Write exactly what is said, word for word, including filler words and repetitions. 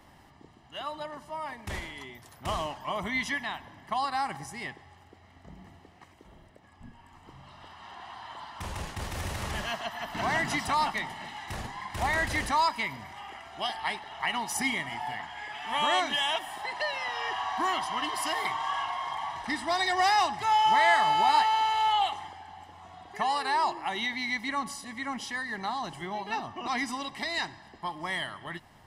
They'll never find me. Uh-oh. Oh, who are you shooting at? Call it out if you see it. Why aren't you talking? Why aren't you talking? What? I, I don't see anything. Run, Bruce! Jeff. Bruce, what are you saying? He's running around. Go! Where? What? Call it out. Uh, if, you, if you don't if you don't share your knowledge, we won't know. No, he's a little can. But where? Where did?